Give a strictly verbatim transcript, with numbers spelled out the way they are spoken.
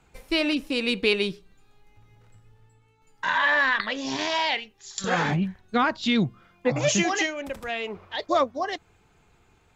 Silly, silly Billy. Ah, my head. It's... Ah, he got you. It oh, shoot you in the brain. Well, what if